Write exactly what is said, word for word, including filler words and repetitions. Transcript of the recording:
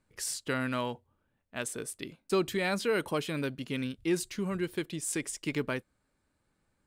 external S S D. So to answer a question at the beginning, is two hundred fifty-six gigabytes